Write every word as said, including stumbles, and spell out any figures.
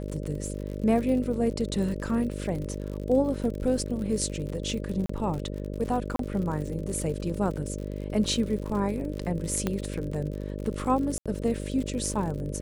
After this, Marion related to her kind friends all of her personal history that she could impart without compromising the safety of others, and she required and received from them the promise of their future silence